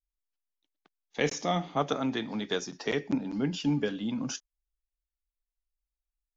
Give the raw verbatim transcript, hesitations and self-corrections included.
Vester hatte an den Universitäten in München, Berlin und Stuttgart